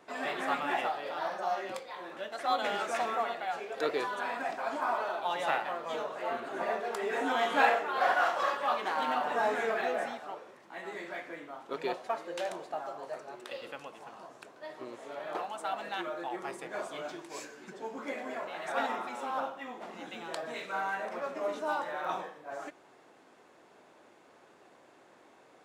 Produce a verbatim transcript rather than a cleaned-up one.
Okay. Oh yeah. Okay. Trust the guy who started the deck. Different mode, different mode. Hmm. Almost seven nine. Oh, five seconds.